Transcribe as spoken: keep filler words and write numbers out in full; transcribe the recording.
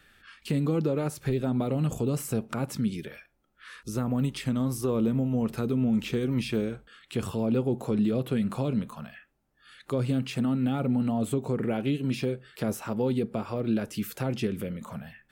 که انگار داره از پیغمبران خدا سبقت میگیره. زمانی چنان ظالم و مرتد و منکر میشه که خالق و کلیات رو انکار میکنه. گاهی هم چنان نرم و نازک و رقیق میشه که از هوای بهار لطیفتر جلوه میکنه